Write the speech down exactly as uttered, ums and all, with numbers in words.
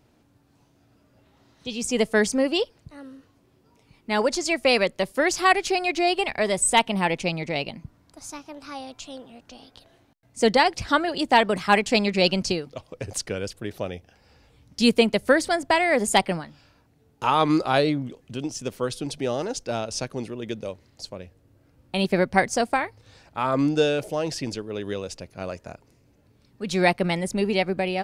Did you see the first movie? Um. Now, which is your favorite, the first How to Train Your Dragon or the second How to Train Your Dragon? The second How to Train Your Dragon. So, Doug, tell me what you thought about How to Train Your Dragon two. Oh, it's good. It's pretty funny. Do you think the first one's better or the second one? Um, I didn't see the first one, to be honest. Uh, second one's really good, though. It's funny. Any favorite parts so far? Um, the flying scenes are really realistic. I like that. Would you recommend this movie to everybody else?